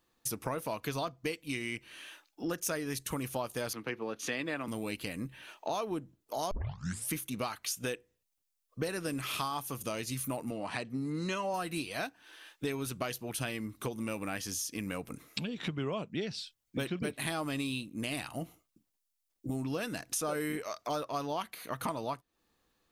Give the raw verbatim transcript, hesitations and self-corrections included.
the profile, because I bet you, let's say there's twenty-five thousand people at Sandown on the weekend, I would, I would fifty bucks that better than half of those, if not more, had no idea there was a baseball team called the Melbourne Aces in Melbourne. You could be right, yes. But but how many now will learn that? So I, I like, I kind of like